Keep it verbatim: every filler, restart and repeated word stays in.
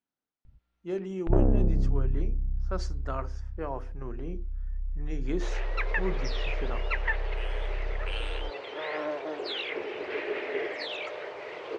Yal yiwen ad ittwali taṣeddart iɣef nuli, nnig-s ur d-yekfi kra.